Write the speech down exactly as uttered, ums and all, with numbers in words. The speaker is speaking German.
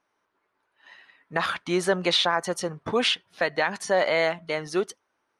Nach diesem gescheiterten Putsch verdankte er dem Süd